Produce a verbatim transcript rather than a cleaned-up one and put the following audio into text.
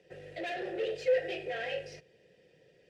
And I will meet you at midnight.